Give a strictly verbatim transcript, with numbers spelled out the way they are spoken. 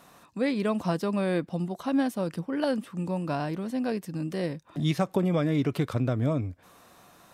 왜 이런 과정을 번복하면서 이렇게 혼란을 준 건가 이런 생각이 드는데 이 사건이 만약에 이렇게 간다면